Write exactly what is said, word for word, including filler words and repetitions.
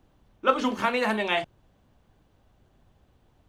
แล้วประชุมครั้งนี้จะทำยังไง